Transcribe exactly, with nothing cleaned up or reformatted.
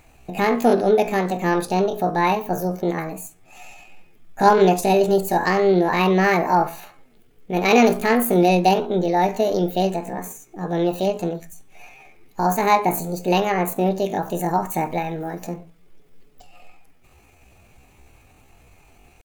Bekannte und Unbekannte kamen ständig vorbei, versuchten alles. »Komm, jetzt stell dich nicht so an, nur einmal auf. Wenn einer nicht tanzen will, denken die Leute, ihm fehlt etwas, aber mir fehlte nichts. Außer halt, dass ich nicht länger als nötig auf dieser Hochzeit bleiben wollte.«